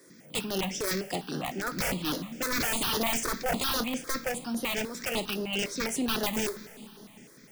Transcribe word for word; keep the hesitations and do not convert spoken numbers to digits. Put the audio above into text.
tecnología educativa, ¿no? Pero desde nuestro punto de vista, pues consideramos que la tecnología es una herramienta